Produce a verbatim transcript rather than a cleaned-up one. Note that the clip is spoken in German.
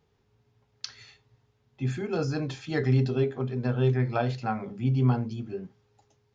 Die Fühler sind viergliedrig und in der Regel gleich lang, wie die Mandibeln.